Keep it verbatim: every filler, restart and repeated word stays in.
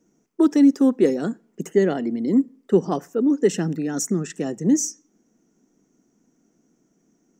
Botanitopya'ya, bitkiler aleminin tuhaf ve muhteşem dünyasına hoş geldiniz.